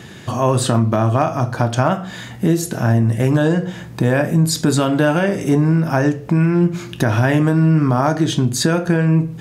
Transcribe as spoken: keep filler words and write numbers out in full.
Aus Shambhara Akatha ist ein Engel, der insbesondere in alten, geheimen, magischen Zirkeln